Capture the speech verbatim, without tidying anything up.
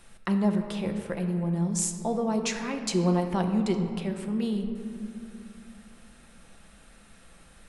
I never cared for anyone else, although I tried to when I thought you didn't care for me.